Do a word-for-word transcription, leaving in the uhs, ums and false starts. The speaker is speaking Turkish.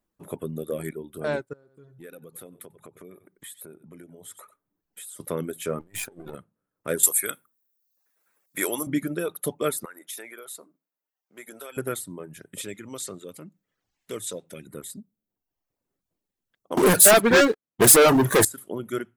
Topkapı'nın da dahil olduğu hani Evet, evet, evet. yere batan Topkapı, işte Blue Mosque, işte Sultanahmet Camii, Şam'da, Ayasofya. Bir onun bir günde toplarsın. Hani içine girersen bir günde halledersin bence. İçine girmezsen zaten dört saatte halledersin. Ama Ya sırf bir de mesela Amerika sırf onu görüp